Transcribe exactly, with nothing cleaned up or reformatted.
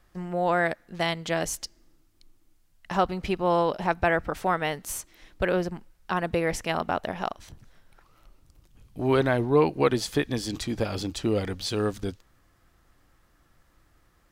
more than just helping people have better performance, but it was on a bigger scale about their health. When I wrote What is Fitness in two thousand two, I'd observed that